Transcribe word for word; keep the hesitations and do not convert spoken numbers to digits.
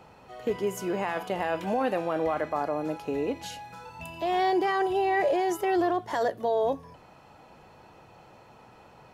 Piggies, you have to have more than one water bottle in the cage. And down here is their little pellet bowl.